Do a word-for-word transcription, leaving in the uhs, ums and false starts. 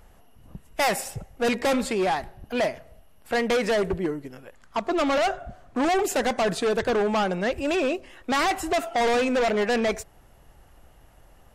S welcome ചെയ്യാൻ അല്ലേ, frontage ആയിട്ട് ഉപയോഗിക്കുന്നത്. അപ്പൊ നമ്മള് റൂംസ് ഒക്കെ പഠിച്ചു, ഏതൊക്കെ റൂമാണെന്ന്. ഇനി മാച്ച് ദ ഫോളോയിങ് എന്ന് പറഞ്ഞിട്ട് നെക്സ്റ്റ്